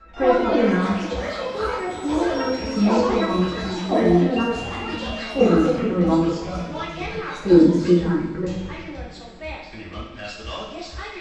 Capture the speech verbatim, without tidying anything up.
Can you run past the dog? Yes, I can.